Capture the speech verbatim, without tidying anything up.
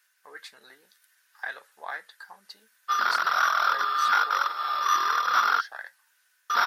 Originally, Isle of Wight County was named Railsborough, Shire.